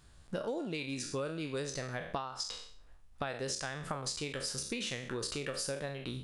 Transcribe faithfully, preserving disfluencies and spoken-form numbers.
The old lady's worldly wisdom had passed, by this time, from a state of suspicion to a state of certainty.